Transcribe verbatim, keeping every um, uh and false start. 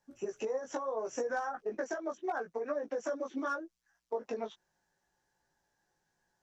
Si es que eso se da, empezamos mal, pues no, empezamos mal porque nos